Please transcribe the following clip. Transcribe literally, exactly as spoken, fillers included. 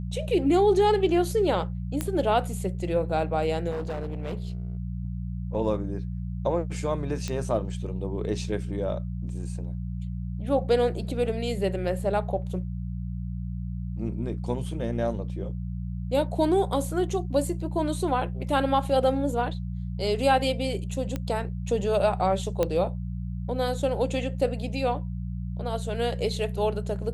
Çünkü ne olacağını biliyorsun ya. İnsanı rahat hissettiriyor galiba ya ne olacağını bilmek. Olabilir. Ama şu an millet şeye sarmış durumda bu Eşref Rüya dizisine. Yok ben onun iki bölümünü izledim mesela koptum. Ne, konusu ne? Ne anlatıyor? Ya konu aslında çok basit bir konusu var. Bir tane mafya adamımız var. Ee, Rüya diye bir çocukken çocuğa aşık oluyor. Ondan sonra o çocuk tabii gidiyor. Ondan sonra Eşref de orada takılıp